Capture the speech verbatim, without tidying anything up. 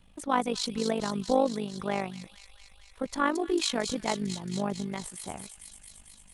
That's why they should be laid on boldly and glaringly, for time will be sure to deaden them more than necessary.